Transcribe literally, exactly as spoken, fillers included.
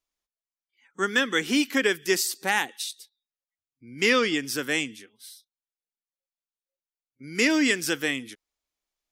Remember, he could have dispatched millions of angels. Millions of angels.